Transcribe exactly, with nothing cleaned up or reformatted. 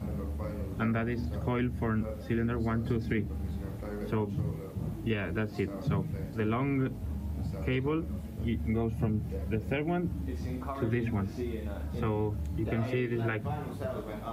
and that is coil for cylinder one, two, three. So yeah, that's it. So the long cable, it goes from the third one to this one. So you can see it is like